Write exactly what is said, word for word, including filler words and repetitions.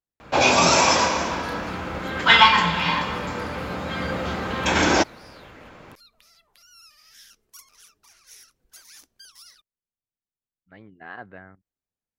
올라갑니다. No hay nada.